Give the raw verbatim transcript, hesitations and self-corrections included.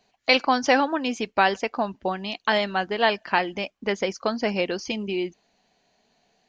El Consejo Municipal se compone, además del alcalde, de seis consejeros sin dividir.